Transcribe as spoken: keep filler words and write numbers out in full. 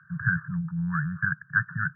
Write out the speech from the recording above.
personal glory. Is that accurate?